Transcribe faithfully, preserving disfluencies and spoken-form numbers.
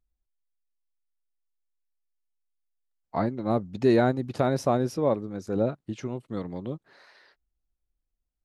Aynen abi. Bir de yani bir tane sahnesi vardı mesela. Hiç unutmuyorum onu.